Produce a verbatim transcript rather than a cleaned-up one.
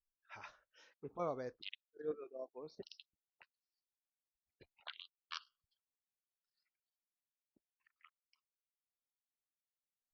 Ah, e poi vabbè, tutto il periodo dopo, sì.